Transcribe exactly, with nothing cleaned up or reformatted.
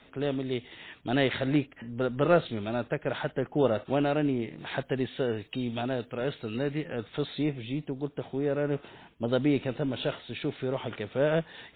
الكلام اللي معناها يخليك بالرسمي معناها تكره حتى الكوره. وانا راني حتى كي معناها ترأست النادي في الصيف جيت وقلت اخويا راني ماذا بيا كان ثم شخص يشوف في روحه الكفاءه